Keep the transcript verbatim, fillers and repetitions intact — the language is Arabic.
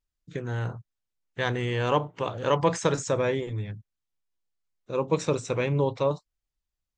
كنا يعني يا رب يا رب اكسر السبعين يعني. يا رب اكسر السبعين نقطة.